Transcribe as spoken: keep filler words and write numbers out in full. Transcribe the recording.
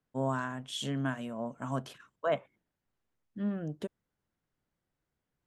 啊、芝麻油，然后调味。嗯，对。